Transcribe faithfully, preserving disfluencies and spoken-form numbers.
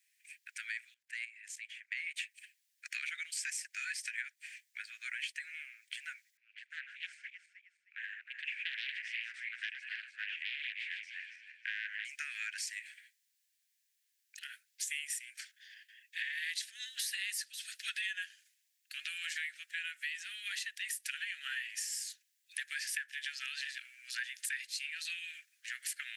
Eu também voltei recentemente. Eu tava jogando um C S dois, tá ligado? Mas o Valorant tem um dinamismo. Bem da hora, assim. Ah, sim, sim. É tipo um C S com superpoder, né? Quando eu joguei pela primeira vez eu achei até estranho, mas depois que você aprende a usar os agentes certinhos, o jogo fica